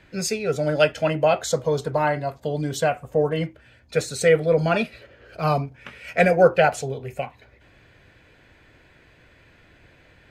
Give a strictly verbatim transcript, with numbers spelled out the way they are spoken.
And see, it was only like twenty bucks opposed to buying a full new set for forty just to save a little money. Um, and it worked absolutely fine.